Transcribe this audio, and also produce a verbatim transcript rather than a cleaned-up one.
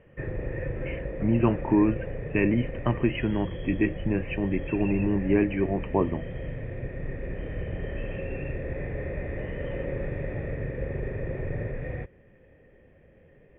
Mise en cause, la liste impressionnante des destinations des tournées mondiales durant trois ans.